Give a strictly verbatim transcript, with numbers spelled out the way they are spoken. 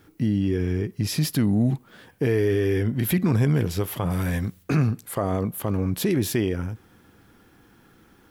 i, øh, i sidste uge. Øh, vi fik nogle henvendelser fra, øh, fra, fra nogle tv-seere,